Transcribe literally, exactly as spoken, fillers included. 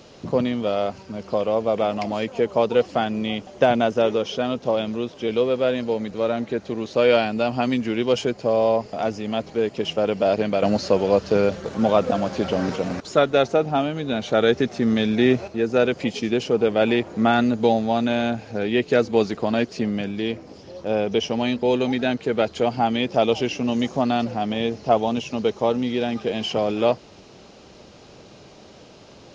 کنیم و کارها و برنامه‌هایی که کادر فنی در نظر داشتن رو تا امروز جلو ببریم و امیدوارم که تو روزهای آینده هم همین جوری باشه تا عزیمت به کشور بحرین برای مسابقات مقدماتی جام جهانی. صد درصد همه میدونن شرایط تیم ملی یه ذره پیچیده شده، ولی من به عنوان یکی از بازیکن‌های تیم ملی به شما این قول رو میدم که بچه‌ها همه تلاششون رو میکنن، همه توانشون رو به کار میگیرن که انشالله